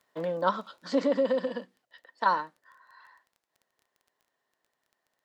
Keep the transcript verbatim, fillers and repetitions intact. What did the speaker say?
หนึ่งเนาะ ค่ะ